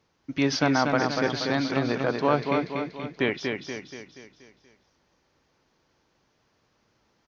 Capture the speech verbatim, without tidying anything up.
Empiezan a aparecer centros de tatuaje y piercings.